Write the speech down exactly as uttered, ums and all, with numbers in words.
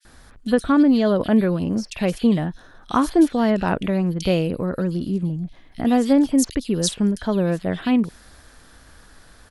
The common yellow underwings, Triphaena, often fly about during the day or early evening, and are then conspicuous from the color of their hindwings.